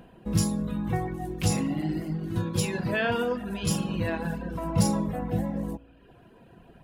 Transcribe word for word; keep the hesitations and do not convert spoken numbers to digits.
Can you help me out?